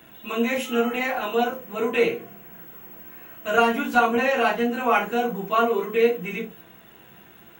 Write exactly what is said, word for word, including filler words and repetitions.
Mangesh Narude, Amar Varute, Raju Jambhale, Rajendra Wadkar, Bhupal Varute, Dilip